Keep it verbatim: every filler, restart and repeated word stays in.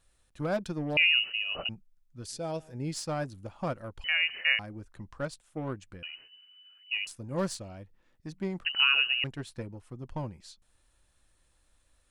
To add to the wall, the south and east sides of the hut are piled with compressed forage bales. The north side is being winter stable for the ponies.